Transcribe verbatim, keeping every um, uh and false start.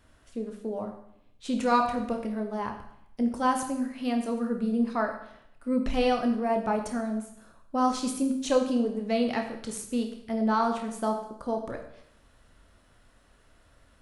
through the floor. She dropped her book in her lap, and clasping her hands over her beating heart, grew pale and red by turns, while she seemed choking with the vain effort to speak and acknowledge herself the culprit.